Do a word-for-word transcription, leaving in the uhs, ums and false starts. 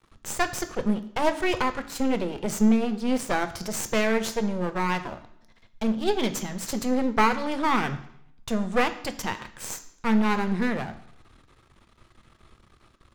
Subsequently, every opportunity is made use of to disparage the new arrival, and even attempts to do him bodily harm. Direct attacks are not unheard of.